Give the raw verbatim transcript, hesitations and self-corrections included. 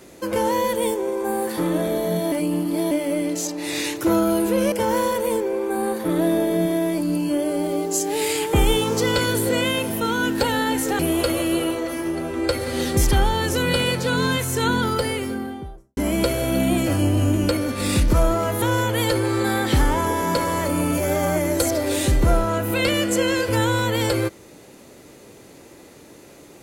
God in the highest, glory God in the highest. Angels sing for Christ our King. Stars rejoice, so we sing. God in the highest, glory to God in